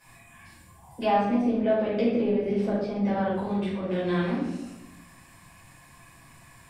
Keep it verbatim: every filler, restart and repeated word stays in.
గ్యాస్ని సిమ్లో పెట్టి త్రీ విజిల్స్ వచ్చేంత వరకు ఉంచుకుంటున్నాను.